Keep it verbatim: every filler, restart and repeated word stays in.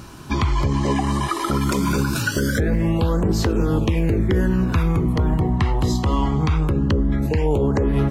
em muốn sự bình yên hằng phai sống vô định.